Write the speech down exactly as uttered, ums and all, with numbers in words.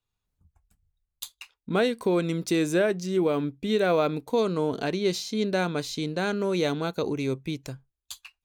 Michael ni mchezaji wa mpira wa mkono aliyeshinda mashindano ya mwaka uliopita.